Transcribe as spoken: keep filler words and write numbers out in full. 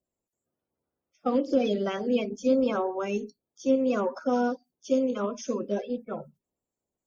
长嘴蓝脸尖鸟为尖鸟科尖鸟属的一种。